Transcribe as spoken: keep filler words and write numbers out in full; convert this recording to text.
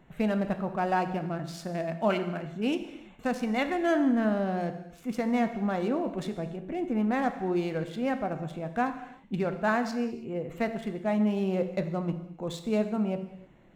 αφήναμε τα κοκαλάκια μας ε, όλοι μαζί. Θα συνέβαιναν ε, στις εννέα του Μαΐου, όπως είπα και πριν, την ημέρα που η Ρωσία παραδοσιακά γιορτάζει, ε, φέτος ειδικά είναι η εβδομηκοστή έβδομη